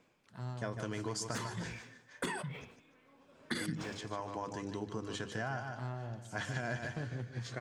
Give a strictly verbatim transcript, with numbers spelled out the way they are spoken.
Ah, que ela que também ela gostava. De ativar o modo em dupla no G T A. Ah,